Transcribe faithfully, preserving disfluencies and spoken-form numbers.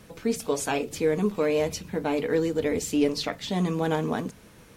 preschool sites here in Emporia to provide early literacy instruction and one-on-one